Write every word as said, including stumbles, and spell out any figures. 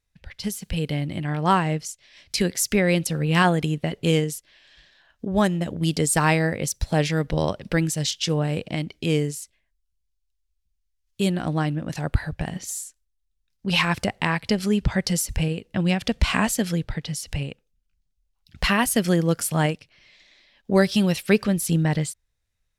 participate in in our lives to experience a reality that is one that we desire, is pleasurable, it brings us joy, and is in alignment with our purpose. We have to actively participate and we have to passively participate. Passively looks like working with frequency medicine,